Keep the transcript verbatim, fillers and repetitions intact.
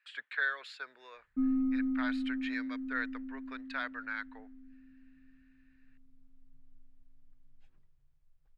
Mister Carol Cymbala and Pastor Jim up there at the Brooklyn Tabernacle.